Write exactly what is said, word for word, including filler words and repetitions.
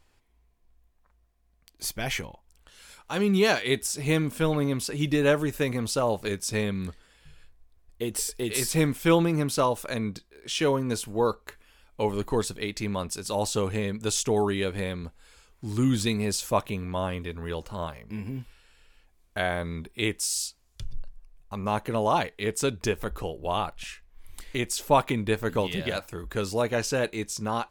special. I mean, yeah, it's him filming himself. He did everything himself. It's him. It's, it's it's him filming himself and showing this work over the course of eighteen months. It's also him, the story of him losing his fucking mind in real time. Mm-hmm. And it's, I'm not going to lie, it's a difficult watch. It's fucking difficult yeah. to get through. Because like I said, it's not